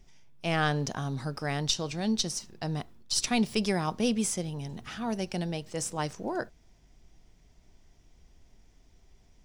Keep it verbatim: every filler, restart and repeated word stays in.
and um, her grandchildren, just, um, just trying to figure out babysitting and how are they going to make this life work.